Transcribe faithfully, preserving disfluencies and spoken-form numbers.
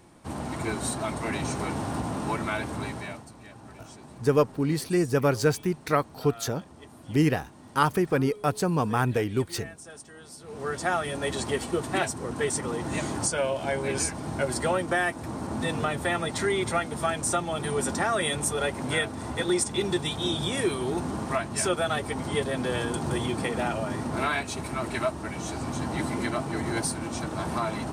because I'm British would automatically be able to get British citizenship. जब पुलिसले जबरजस्ती truck खोज्छ, वीरा आफै पनि अचम्म मान्दै लुक्छिन्. We're Italian, they just give you a passport basically. So I was I was going back in my family tree trying to find someone who was Italian so that I could get at least into the E U. Right. Yeah. So then I could get into the U K that way. And I actually cannot give up British citizenship. You can give up your U S citizenship. I highly